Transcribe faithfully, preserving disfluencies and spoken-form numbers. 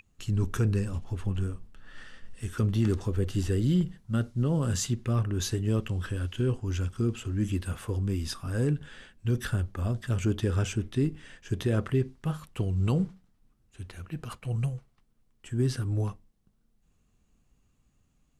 qui nous connaît en profondeur. Et comme dit le prophète Isaïe, « Maintenant, ainsi parle le Seigneur ton Créateur, ô Jacob, celui qui t'a formé Israël, ne crains pas, car je t'ai racheté, je t'ai appelé par ton nom, je t'ai appelé par ton nom, tu es à moi. »